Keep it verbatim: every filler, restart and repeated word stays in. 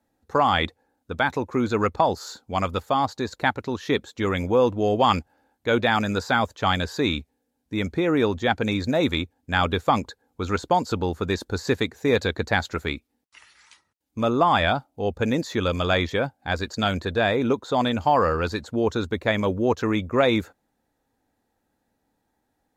Pride, the battlecruiser Repulse, one of the fastest capital ships during World War One, go down in the South China Sea. The Imperial Japanese Navy, now defunct, was responsible for this Pacific theatre catastrophe. Malaya, or Peninsular Malaysia, as it's known today, looks on in horror as its waters became a watery grave